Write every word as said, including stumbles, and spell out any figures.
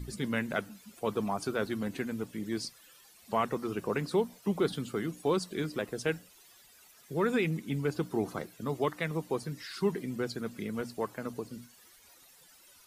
obviously meant at, for the masses, as you mentioned in the previous part of this recording. So two questions for you. First is, like I said, what is the in investor profile? You know, what kind of a person should invest in a P M S? What kind of person